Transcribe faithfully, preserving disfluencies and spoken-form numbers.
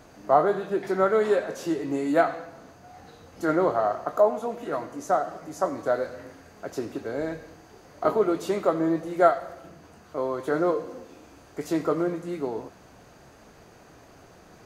ဘာပဲဖြစ်ဖြစ်ကျွန်တော်တို့ရဲ့အခြေအနေအရကျွန်တော်ဟာအကောင်းဆုံးဖြစ်အောင်ဒီစဒီဆောက်နေကြတဲ့အချိန်ဖြစ်တယ်အခုလိုချင်း community ကဟိုကျွန်တော်တို့ကချင် community ကို